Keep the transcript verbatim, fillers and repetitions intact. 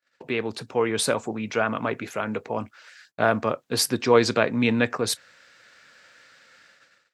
be able to pour yourself a wee dram. It might be frowned upon. Um, but it's the joys about me and Nicholas.